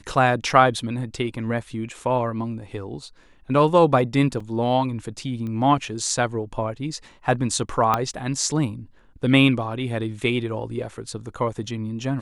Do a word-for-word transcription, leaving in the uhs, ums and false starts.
clad tribesmen had taken refuge far among the hills, and although by dint of long and fatiguing marches several parties had been surprised and slain, the main body had evaded all the efforts of the Carthaginian generals.